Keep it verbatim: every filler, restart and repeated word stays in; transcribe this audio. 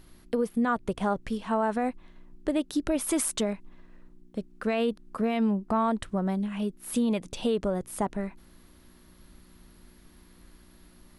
It was not the Kelpie, however, but the keeper's sister, the great, grim, gaunt woman I had seen at the table at supper.